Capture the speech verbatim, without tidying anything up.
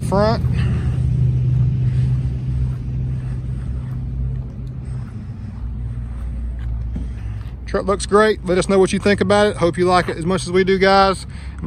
Front. Truck looks great. Let us know what you think about it. Hope you like it as much as we do, guys.